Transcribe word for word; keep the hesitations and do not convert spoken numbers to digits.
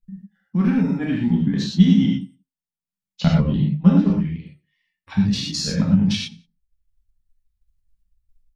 우리는 은혜를 주기 위해서 이 작업이 먼저 우리에게 반드시 있어야만 하는 것입니다.